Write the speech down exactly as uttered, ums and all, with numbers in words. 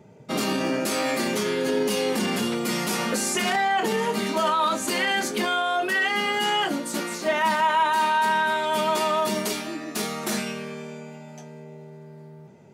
Santa Claus is coming to town.